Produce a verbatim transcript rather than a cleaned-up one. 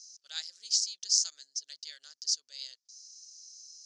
But I have received a summons, and I dare not disobey it.